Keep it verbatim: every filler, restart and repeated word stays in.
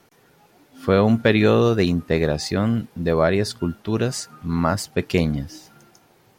Fue un período de integración de varias culturas más pequeñas.